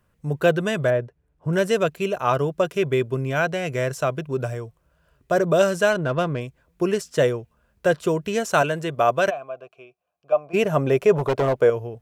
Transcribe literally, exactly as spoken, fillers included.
मुक़दमे बैदि हुन जे वकील आरोप खे बेबुनियाद ऐं ग़ैरु साबित ॿुधायो, पर ॿ हज़ार नव में पुलिस चयो त चोटीह सालनि जे बाबर अहमद खे गंभीर हमले खे भुगतणो पियो हो।